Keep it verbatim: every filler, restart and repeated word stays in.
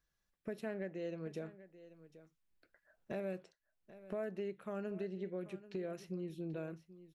Paçanga diyelim hocam. Paçanga diyelim hocam. Evet. Bu Evet. arada karnım deli gibi acıktı ya senin yüzünden.